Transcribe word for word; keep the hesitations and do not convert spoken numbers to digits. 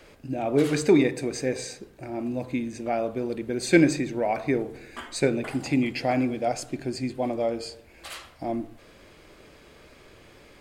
No, we're still yet to assess um, Lockie's availability, but as soon as he's right, he'll certainly continue training with us because he's one of those um,